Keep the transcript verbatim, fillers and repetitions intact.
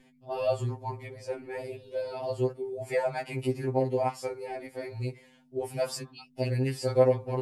هزور برج ميزان مايل، هزور وفي اماكن كتير برضو احسن يعني فاهمني. وفي نفس الوقت انا نفسي اجرب برضو